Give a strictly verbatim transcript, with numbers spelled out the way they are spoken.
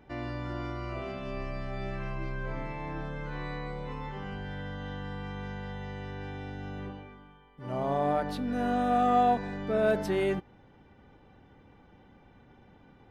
Not now, but in